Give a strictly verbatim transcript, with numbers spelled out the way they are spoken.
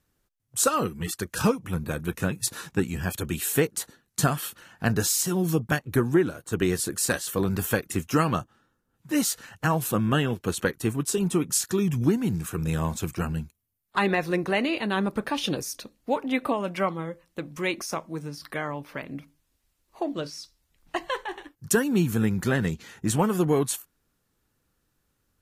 So, Mister Copeland advocates that you have to be fit, tough, and a silverback gorilla to be a successful and effective drummer. This alpha male perspective would seem to exclude women from the art of drumming. I'm Evelyn Glennie and I'm a percussionist. What do you call a drummer that breaks up with his girlfriend? Homeless. Dame Evelyn Glennie is one of the world's